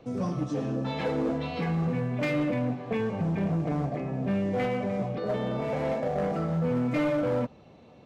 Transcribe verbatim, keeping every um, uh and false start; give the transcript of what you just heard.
Funky Jam.